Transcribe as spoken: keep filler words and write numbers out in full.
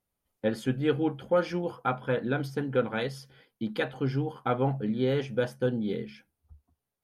Elle se déroule trois jours après l'Amstel Gold Race et quatre jours avant Liège-Bastogne-Liège.